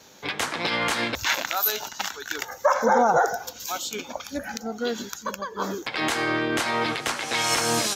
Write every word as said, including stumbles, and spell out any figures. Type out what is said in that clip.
Надо идти, пойдем. Куда? В машину. Я предлагаю зайти в вагон.